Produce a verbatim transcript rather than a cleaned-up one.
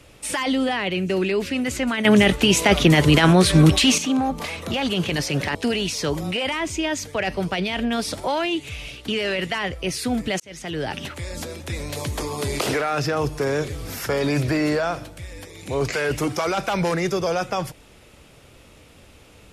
Saludar en W Fin de Semana a un artista a quien admiramos muchísimo y alguien que nos encanta. Turizo, gracias por acompañarnos hoy y de verdad es un placer saludarlo. Gracias a usted, feliz día. Usted, tú, tú hablas tan bonito, tú hablas tan...